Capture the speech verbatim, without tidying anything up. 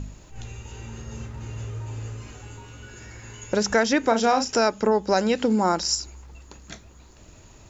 расскажи пожалуйста про планету марс